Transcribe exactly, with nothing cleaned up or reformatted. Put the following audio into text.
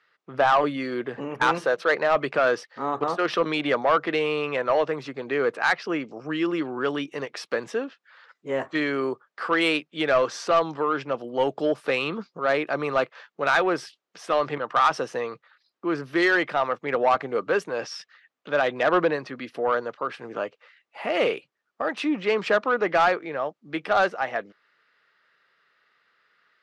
valued mm-hmm. assets right now, because uh-huh. with social media marketing and all the things you can do, it's actually really, really inexpensive yeah. to create, you know, some version of local fame, right? I mean, like when I was selling payment processing, it was very common for me to walk into a business that I'd never been into before, and the person would be like, hey, aren't you James Shepard, the guy, you know, because I had